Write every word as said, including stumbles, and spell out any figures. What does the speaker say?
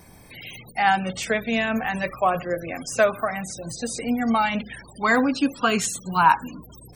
and the trivium and the quadrivium. So, for instance, just in your mind, where would you place Latin?